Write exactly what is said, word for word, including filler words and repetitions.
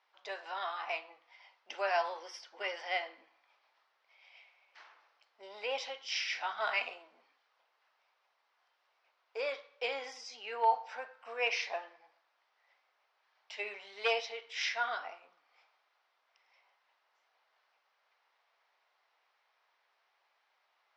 divine dwells within. Let it shine. It is your progression to let it shine.